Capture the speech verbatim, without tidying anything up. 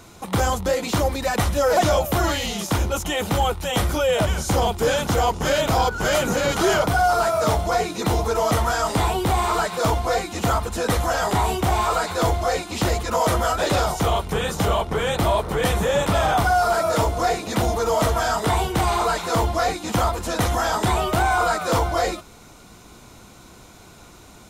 Bounce, baby, show me that dirt. Hey, yo, freeze. Let's get one thing clear. Something, jumping up in here, yeah. I like the way you move it all around. I like the way you drop it to the ground. I like the way you shake it all around. Hey, yo. Something's jumping up in here now. I like the way you move it all around. I like the way you drop it to the ground. I like the way.